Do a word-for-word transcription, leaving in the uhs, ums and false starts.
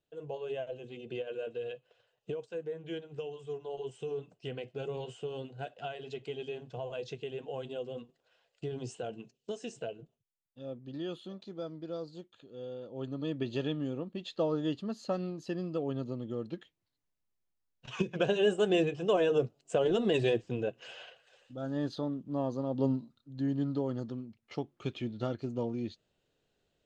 balo yerleri gibi yerlerde. Yoksa benim düğünüm davul zurna olsun, yemekler olsun, ha- ailecek gelelim, halay çekelim, oynayalım gibi mi isterdin? Nasıl isterdin? Ya biliyorsun ki ben birazcık e, oynamayı beceremiyorum. Hiç dalga geçmez. Sen senin de oynadığını gördük. Ben en azından mezuniyetinde oynadım. Sen oynadın mı mezuniyetinde? Ben en son Nazan ablanın düğününde oynadım. Çok kötüydü. Herkes dalga geçti.